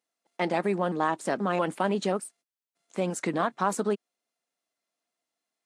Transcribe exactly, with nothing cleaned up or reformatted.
And everyone laughs at my unfunny jokes? Things could not possibly